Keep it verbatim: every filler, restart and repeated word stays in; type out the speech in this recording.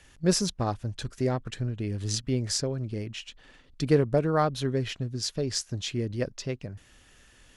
Missus Boffin took the opportunity of his being so engaged to get a better observation of his face than she had yet taken.